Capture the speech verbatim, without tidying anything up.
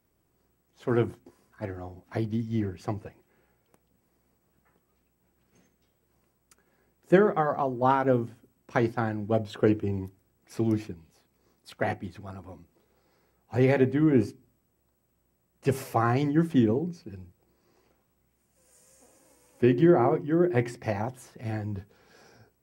sort of, I don't know, I D E or something. There are a lot of Python web scraping solutions. Scrappy's one of them. All you got to do is define your fields and figure out your X paths and